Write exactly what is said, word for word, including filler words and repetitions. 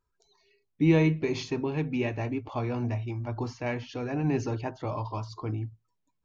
بیایید به اشتباه بیادبی پایان دهیم و گسترش دادن نزاکت را آغاز کنیم.